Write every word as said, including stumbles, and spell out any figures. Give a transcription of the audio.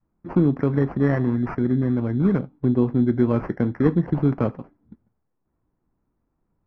Чтобы управлять реалиями современного мира, мы должны добиваться конкретных результатов.